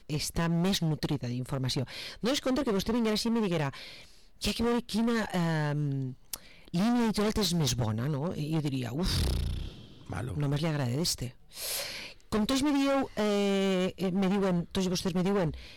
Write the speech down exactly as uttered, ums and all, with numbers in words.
està més nutrida d'informació. Dones compte que vostè vinguera així i me diguera ja que veure quina eh, línia editorial és més bona, no? I jo diria, uf, malo. Només li agrada d'este. Com tots me dieu, eh, me diuen, tots vostès me diuen